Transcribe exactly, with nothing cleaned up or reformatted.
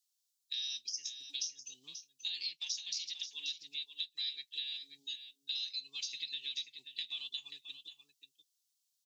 BCS প্রিপারেশনের জন্য। আর এর পাশাপাশি যেটা বললে তুমি একটা প্রাইভেট ইউনিভার্সিটিতে যদি ঢুকতে পারো তাহলে কিন্তু তাহলে কিন্তু